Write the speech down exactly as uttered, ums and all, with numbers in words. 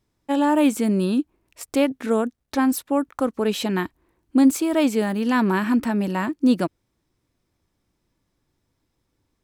केराला रायजोनि state road transport कर्प'रेसनआ मोनसे रायजोआरि लामा हान्थामेला निगम।